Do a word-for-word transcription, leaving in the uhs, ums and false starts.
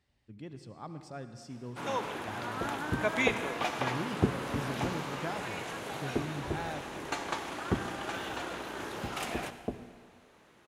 to get it. So I'm excited to see those. Oh, capito. The reason is a winner for Cowboys because when you have